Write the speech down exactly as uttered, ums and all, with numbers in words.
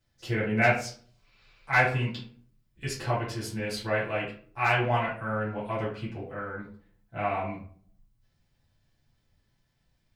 kid, I mean, that's, I think, is covetousness, right? Like, I want to earn what other people earn. Um,